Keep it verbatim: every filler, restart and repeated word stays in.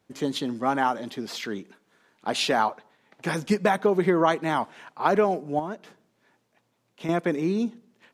attention, run out into the street. I shout, guys, get back over here right now. I don't want Camp and E